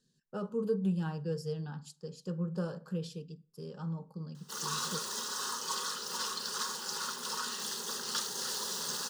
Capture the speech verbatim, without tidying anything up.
Burada dünyaya gözlerini açtı. İşte burada kreşe gitti, anaokuluna gitti.